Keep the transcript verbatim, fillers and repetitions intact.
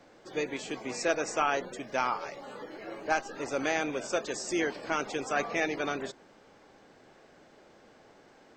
This baby should be set aside to die. That is a man with such a seared conscience, I can't even understand.